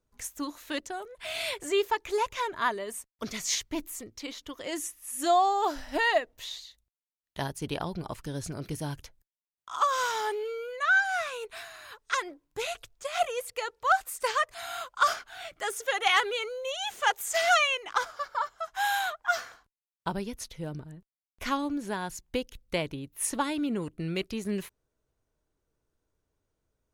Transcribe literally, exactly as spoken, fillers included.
Tuch füttern. Sie verkleckern alles. Und das Spitzentischtuch ist so hübsch. Da hat sie die Augen aufgerissen und gesagt: Oh nein! An Big Daddys Geburtstag? Oh, das würde er mir nie verzeihen. Oh, oh. Aber jetzt hör mal. Kaum saß Big Daddy zwei Minuten mit diesen